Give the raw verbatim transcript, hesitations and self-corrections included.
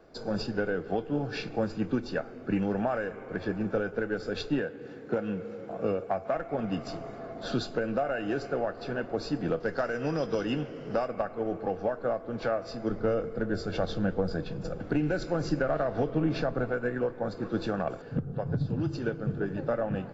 Considere votul și Constituția. Prin urmare, președintele trebuie să știe că în atare condiții suspendarea este o acțiune posibilă, pe care nu ne-o dorim, dar dacă o provoacă, atunci sigur că trebuie să-și asume consecințele. Prin desconsiderarea votului și a prevederilor constituționale. Toate soluțiile pentru evitarea unei